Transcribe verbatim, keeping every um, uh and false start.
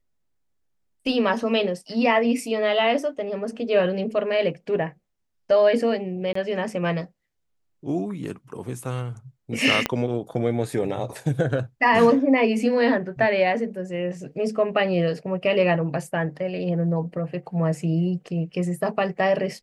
Sí, más o menos. Y adicional a eso, teníamos que llevar un informe de lectura. Todo eso en menos de una semana. Uy, el profe está, estaba como, como emocionado. Estaba emocionadísimo dejando tareas, entonces mis compañeros como que alegaron bastante, le dijeron, no, profe, ¿cómo así? ¿Qué, qué es esta falta de respeto?